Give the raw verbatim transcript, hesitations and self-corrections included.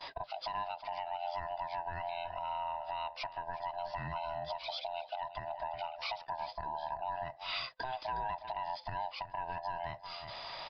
Oficerowie prowadzi zaangażowani w przeprowadzenie zajęć ze wszystkimi pilotami, wszystko zostało zrobione. Każdy ruch, który został przeprowadzony